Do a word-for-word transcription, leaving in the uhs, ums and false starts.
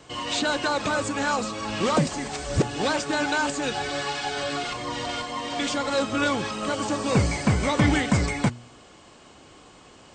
Shakedown Person House, Rising, West End Massive. Big shout out to Blue, Capital Blue, Robbie Weeks.